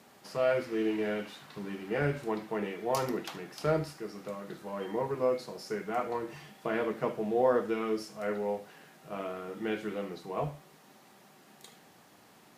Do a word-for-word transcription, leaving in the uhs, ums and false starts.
size, leading edge to leading edge, one point eight one, which makes sense because the dog is volume overload, so I'll save that one. If I have a couple more of those, I will uh, measure them as well.